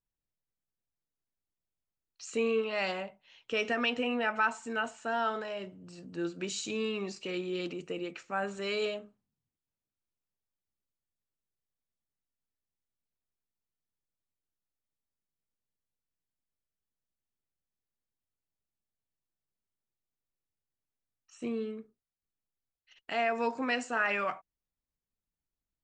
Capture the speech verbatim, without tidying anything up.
Sim, é. Que aí também tem a vacinação, né, de- dos bichinhos, que aí ele teria que fazer. Sim. É, eu vou começar. Eu,